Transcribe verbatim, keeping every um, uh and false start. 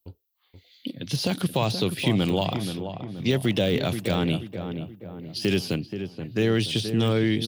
The sacrifice, the sacrifice of human of life, human life, the everyday Afghani, Afghani citizen. There is just no